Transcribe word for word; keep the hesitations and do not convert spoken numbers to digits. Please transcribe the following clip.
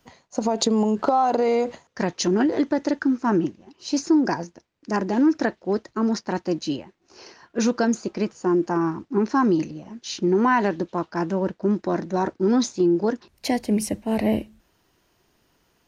să facem mâncare. Crăciunul îl petrec în familie și sunt gazdă, dar de anul trecut am o strategie. Jucăm Secret Santa în familie și nu mai alerg după cadouri, cumpăr doar unul singur. Ceea ce mi se pare